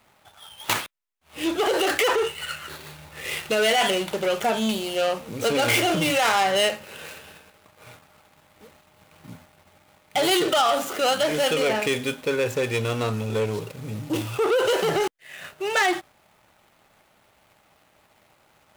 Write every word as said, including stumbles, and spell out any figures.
Vado a camminare. Ma veramente però cammino. Vado sì. a camminare. È nel bosco, vado a camminare. Questo perché tutte le sedie non hanno le ruote. Ma